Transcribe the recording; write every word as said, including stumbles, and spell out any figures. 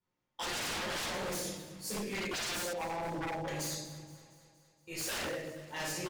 I was simply because of our mountains, he said as he